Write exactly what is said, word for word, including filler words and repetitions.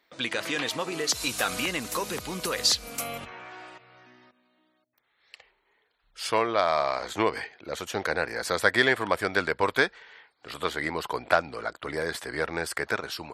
Aplicaciones móviles y también en cope punto es. Son las nueve, las ocho en Canarias. Hasta aquí la información del deporte. Nosotros seguimos contando la actualidad de este viernes, que te resumo